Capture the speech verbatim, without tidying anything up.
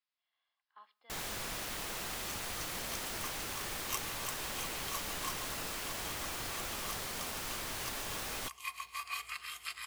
After